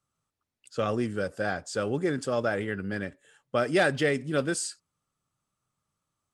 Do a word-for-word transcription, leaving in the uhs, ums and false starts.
So I'll leave you at that. So we'll get into all that here in a minute. But yeah, Jay, you know, this